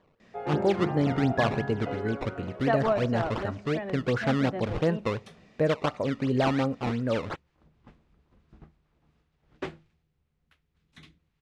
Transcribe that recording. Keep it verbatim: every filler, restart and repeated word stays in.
Ang COVID nineteen positivity rate sa Pilipinas ay nasa sampu punto siyam na porsyento pero kakaunti lamang ang no.